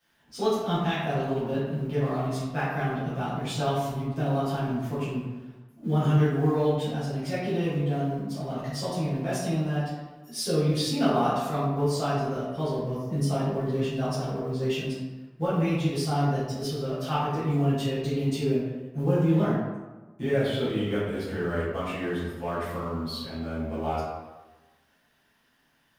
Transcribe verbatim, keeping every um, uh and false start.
So let's unpack that a little bit and give our audience some background about yourself. You've done a lot of time in the Fortune one hundred world as an executive. You've done a lot of consulting and investing in that. So you've seen a lot from both sides of the puzzle, both inside organizations, outside organizations. What made you decide that this was a topic that you wanted to dig into, and, and what have you learned? Yeah, so you got the history right. A bunch of years with large firms, and then the last